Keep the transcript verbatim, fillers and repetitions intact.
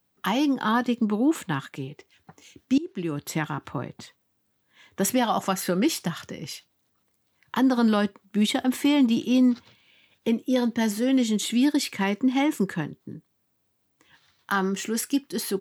eigenartigen Beruf nachgeht. Bibliotherapeut. Das wäre auch was für mich, dachte ich. Anderen Leuten Bücher empfehlen, die ihnen in ihren persönlichen Schwierigkeiten helfen könnten. Am Schluss gibt es so